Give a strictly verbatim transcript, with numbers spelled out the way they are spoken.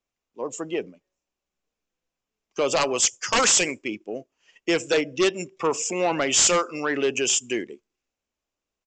Lord, forgive me. Because I was cursing people if they didn't perform a certain religious duty.